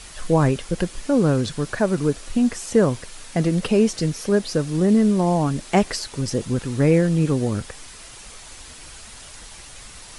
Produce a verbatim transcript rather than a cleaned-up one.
white, but the pillows were covered with pink silk and encased in slips of linen lawn, exquisite with rare needlework.